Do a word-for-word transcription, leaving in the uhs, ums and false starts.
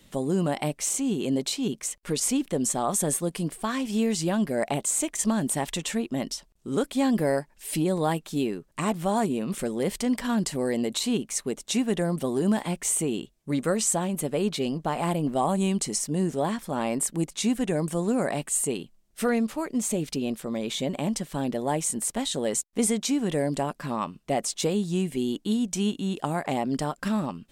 Voluma X C in the cheeks perceived themselves as looking five years younger at six months after treatment. Look younger, feel like you. Add volume for lift and contour in the cheeks with Juvederm Voluma X C. Reverse signs of aging by adding volume to smooth laugh lines with Juvederm Volure X C. For important safety information and to find a licensed specialist, visit Juvederm dot com. That's J U V E D E R M dot com.